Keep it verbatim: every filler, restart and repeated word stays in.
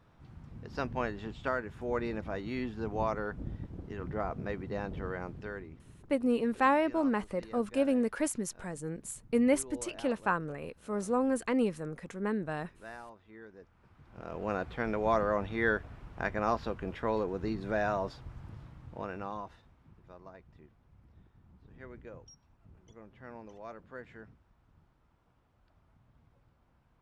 At some point it should start at forty, and if I use the water, it'll drop maybe down to around thirty. Been the invariable method of giving the Christmas presents in this particular family for as long as any of them could remember. Valves here that uh, when I turn the water on here, I can also control it with these valves on and off if I'd like to. So here we go. We're going to turn on the water pressure.